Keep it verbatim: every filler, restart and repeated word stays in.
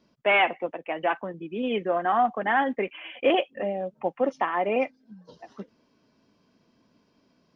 aperto perché ha già condiviso, no? Con altri, e eh, può portare